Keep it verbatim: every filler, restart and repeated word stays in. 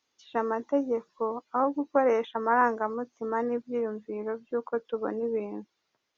Dukurikije amategeko aho gukoresha amarangamutima n'ibyiyumviro by'uko tubona ibintu.